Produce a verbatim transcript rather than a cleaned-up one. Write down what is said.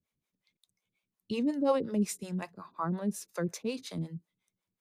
Even though it may seem like a harmless flirtation,